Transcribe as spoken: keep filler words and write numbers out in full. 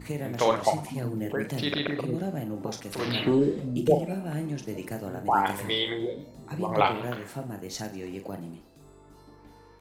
que era la subsidia a un ermitaño que moraba en un bosque cercano y que llevaba años dedicado a la meditación. Había cobrado fama de sabio y ecuánime.